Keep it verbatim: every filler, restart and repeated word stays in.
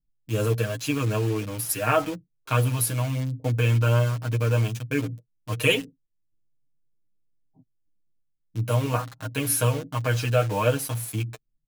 e as alternativas, né, o enunciado, caso você não compreenda adequadamente a pergunta, ok? Então, lá, atenção, a partir de agora só fica